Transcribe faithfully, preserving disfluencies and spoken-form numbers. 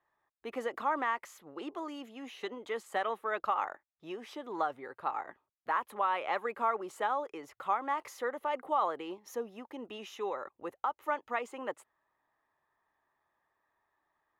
Because at CarMax, we believe you shouldn't just settle for a car. You should love your car. That's why every car we sell is CarMax certified quality, so you can be sure with upfront pricing that's